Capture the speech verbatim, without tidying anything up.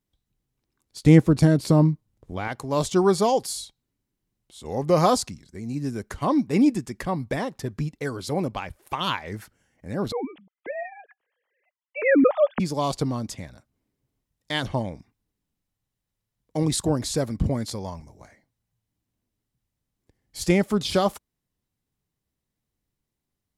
Stanford's had some lackluster results. So have the Huskies. They needed to come. They needed to come back to beat Arizona by five, and Arizona. He's lost to Montana at home, only scoring seven points along the way. Stanford shuffle.